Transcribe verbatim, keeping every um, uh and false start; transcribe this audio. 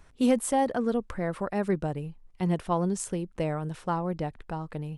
He had said a little prayer for everybody and had fallen asleep there on the flower-decked balcony.